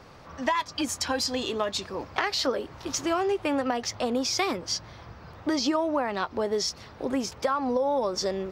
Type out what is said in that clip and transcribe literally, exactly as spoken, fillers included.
That is totally illogical. Actually, it's the only thing that makes any sense. There's your wearing up where there's all these dumb laws and